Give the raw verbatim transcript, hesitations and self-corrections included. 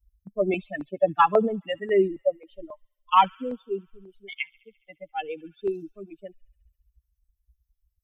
information, সেটা government লেভেলের ইনফরমেশনও, আর কেউ সেই ইনফরমেশনে অ্যাক্সেস পেতে পারে এবং সেই ইনফরমেশন